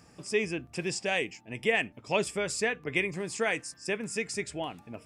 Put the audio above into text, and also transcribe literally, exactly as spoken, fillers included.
Caesar to this stage. And again, a close first set, but getting through in straights, seven six, six one in the